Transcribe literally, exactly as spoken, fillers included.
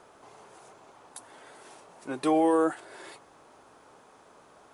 And the door